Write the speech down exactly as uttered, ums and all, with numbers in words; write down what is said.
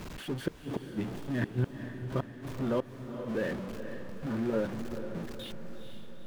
في الفيلم دي يعني اللي هو ده يعني